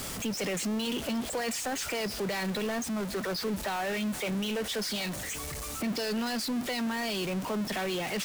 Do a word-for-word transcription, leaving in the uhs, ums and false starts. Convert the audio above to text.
veintitrés mil encuestas que depurándolas nos dio un resultado de veinte mil ochocientos. Entonces no es un tema de ir en contravía, es